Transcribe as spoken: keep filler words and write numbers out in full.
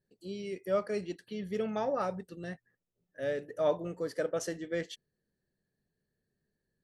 E eu acredito que vira um mau hábito, né? É, alguma coisa que era para ser divertido.